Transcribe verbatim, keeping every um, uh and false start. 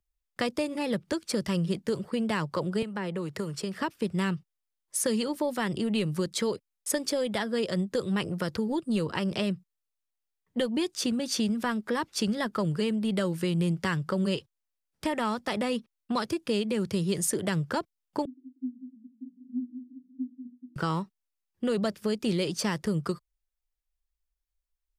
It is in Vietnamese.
Cái tên ngay lập tức trở thành hiện tượng khuynh đảo cộng game bài đổi thưởng trên khắp Việt Nam. Sở hữu vô vàn ưu điểm vượt trội, sân chơi đã gây ấn tượng mạnh và thu hút nhiều anh em. Được biết chín mươi chín Vang Club chính là cổng game đi đầu về nền tảng công nghệ. Theo đó tại đây, mọi thiết kế đều thể hiện sự đẳng cấp, cung có nổi bật với tỷ lệ trả thưởng cực